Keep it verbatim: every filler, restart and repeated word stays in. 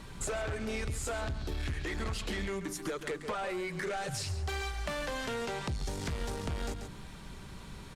Зорница, игрушки любит с плеткой поиграть.